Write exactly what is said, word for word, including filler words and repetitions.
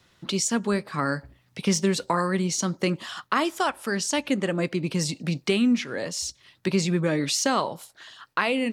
empty subway car because there's already something. I thought for a second that it might be because you'd be dangerous because you'd be by yourself. I didn't